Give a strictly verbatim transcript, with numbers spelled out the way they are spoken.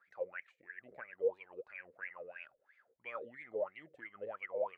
called Next Year. He kind of goes over the time frame of that. But you can go on YouTube and they have like all the